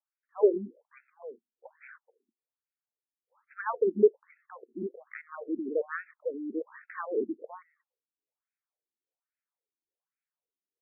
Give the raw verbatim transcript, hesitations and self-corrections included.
wow, wow, wow, wow, wow, wow, wow.